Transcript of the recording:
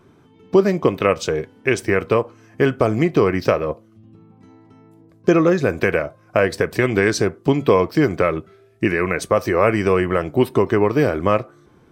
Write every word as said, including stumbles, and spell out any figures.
Puede encontrarse, es cierto, el palmito erizado, pero la isla entera, a excepción de ese punto occidental y de un espacio árido y blancuzco que bordea el mar,